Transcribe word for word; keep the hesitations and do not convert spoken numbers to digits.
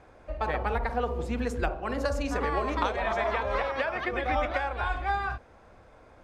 Para tapar la caja de los fusibles, la pones así, se ve bonito. A ver, a ver, ya, ya, ya dejen de criticarla.